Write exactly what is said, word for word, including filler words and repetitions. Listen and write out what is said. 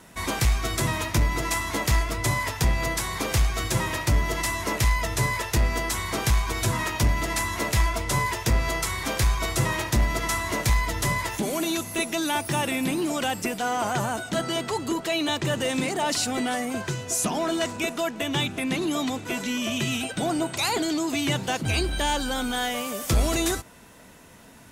कर नहीं रजदा कदे गुग्गू कहीं ना कदे मेरा सोना है सौण लगे गुड नाइट नहीं मुकदी ओनू कहण नू भी अद्धा घंटा लाना है।